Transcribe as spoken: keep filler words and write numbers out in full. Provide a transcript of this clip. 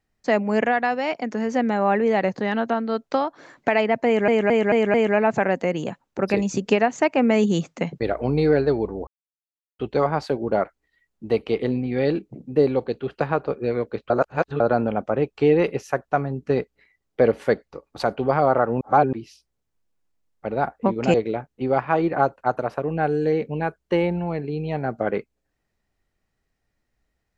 sea, muy rara vez, entonces se me va a olvidar. Estoy anotando todo para ir a pedirlo, pedirlo, pedirlo, pedirlo, pedirlo a la ferretería, porque Sí, ni siquiera sé qué me dijiste. mira, un nivel de burbuja. Tú te vas a asegurar de que el nivel de lo que tú estás, ato- de lo que estás cuadrando en la pared quede exactamente perfecto. O sea, tú vas a agarrar un lápiz, ¿verdad? Y Ok, una regla, y vas a ir a, a trazar una, le- una tenue línea en la pared.